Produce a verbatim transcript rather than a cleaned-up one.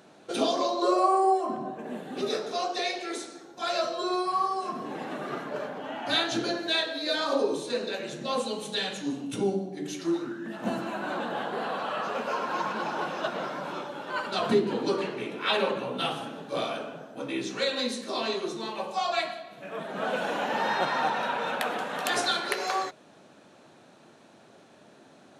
Total loon! He gets called dangerous by a loon! Benjamin Netanyahu said that his Muslim stance was too extreme. Now people, look at me. I don't know nothing, but when the Israelis call you Islamophobic, that's not good.